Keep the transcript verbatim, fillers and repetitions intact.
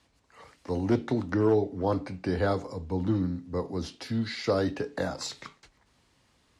The little girl wanted to have a balloon but was too shy to ask.